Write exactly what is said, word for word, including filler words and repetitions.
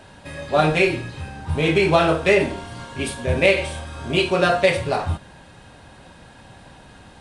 One day, maybe one of them is the next Nikola Tesla.